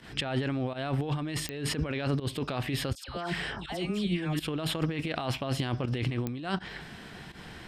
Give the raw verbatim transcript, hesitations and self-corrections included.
Charger मंगवाया, वो हमें सेल से पड़ गया था दोस्तों काफ़ी सस्ता। आई थिंक ये हमें सोलह सौ रुपये के आसपास यहाँ पर देखने को मिला।